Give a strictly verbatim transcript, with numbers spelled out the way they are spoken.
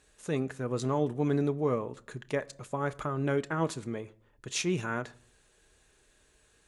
Think there was an old woman in the world could get a five pound note out of me, but she had.